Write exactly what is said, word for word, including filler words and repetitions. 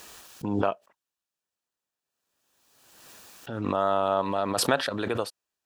لا، ما ما ما سمعتش قبل كده.